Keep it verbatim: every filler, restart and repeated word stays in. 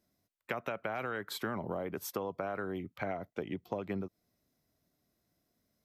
got that battery external, right? It's still a battery pack that you plug into.